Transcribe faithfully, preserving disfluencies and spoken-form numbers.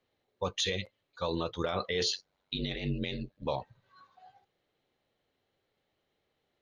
Pot ser que el natural és inherentment bo.